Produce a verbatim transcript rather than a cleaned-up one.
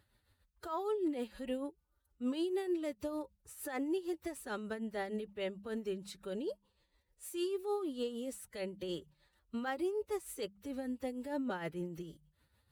కౌల్ నెహ్రూ మీనన్లతో సన్నిహిత సంబంధాన్ని పెంపొందించుకొని సిఓఏఎస్ కంటే మరింత శక్తివంతంగా మారింది.